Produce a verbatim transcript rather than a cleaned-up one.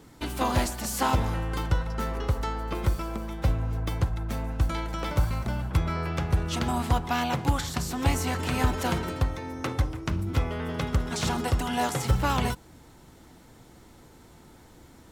Il faut rester sobre. Je m'ouvre pas la bouche, ce sont mes yeux qui entendent un chant de douleur si fort. Les